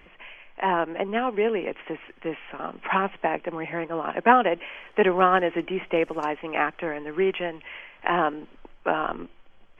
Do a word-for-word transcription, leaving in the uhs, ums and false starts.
Um, and now really it's this, this um, prospect, and we're hearing a lot about it, that Iran is a destabilizing actor in the region, um, um,